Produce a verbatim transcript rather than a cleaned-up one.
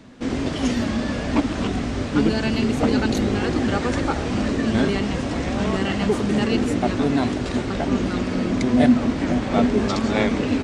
Anggaran yang disediakan sebenarnya itu berapa sih Pak untuk penggaliannya? Anggaran yang sebenarnya disediakan empat puluh enam M. empat puluh enam M.